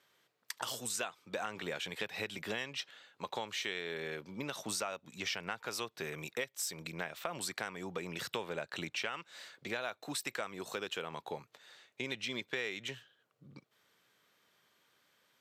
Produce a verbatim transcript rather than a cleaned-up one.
אחוזה באנגליה שנקראת הדלי גרנג', מקום שמין אחוזה ישנה כזאת מעץ עם גינה יפה, מוזיקאים היו באים לכתוב ולהקליט שם בגלל האקוסטיקה המיוחדת של המקום. הנה ג'ימי פייג'